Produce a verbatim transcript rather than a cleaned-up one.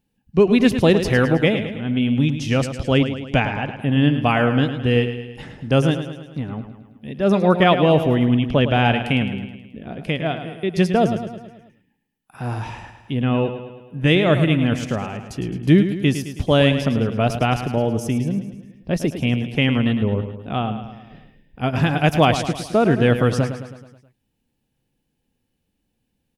But we just played a terrible game. I mean, we just played bad in an environment that doesn't, you know, it doesn't work out well for you when you play bad at Camden. Okay, uh, it just doesn't. Uh, you know, they are hitting their stride, too. Duke is playing some of their best basketball of the season. Did I say Camden? Cameron Indoor? Um, I, that's why I stuttered there for a second.